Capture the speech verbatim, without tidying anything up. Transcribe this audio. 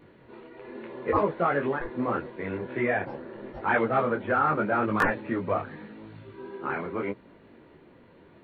It all started last month in Seattle. I was out of the job and down to my last few bucks. I was looking...